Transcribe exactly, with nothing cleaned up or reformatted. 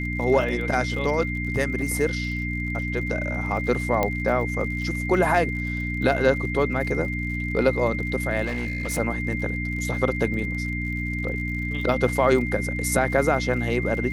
هو أيوة انت عشان تقعد بتعمل ريسيرش عشان تبدا هترفع وبتاع، فبتشوف كل حاجه. لا ده كنت تقعد معاه كده يقول لك اه انت بترفع اعلاني مثلا واحد اتنين تلاته مستحضرات التجميل مثلا، طيب ده هترفعه يوم كذا الساعه كذا عشان هيبقى الريت